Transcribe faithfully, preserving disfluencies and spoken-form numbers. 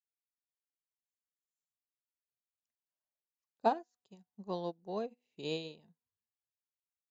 сказки голубой феи